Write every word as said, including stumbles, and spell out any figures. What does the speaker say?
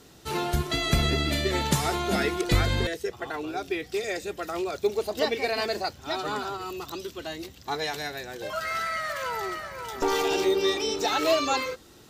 ऐसे पटाऊंगा बेटे, ऐसे पटाऊंगा। तुमको सबको मिलकर रहना मेरे साथ। हाँ, हाँ, हाँ, हम भी पटाएंगे। आ गए आ गए आ गए आ गए। जाने मेरी जाने मन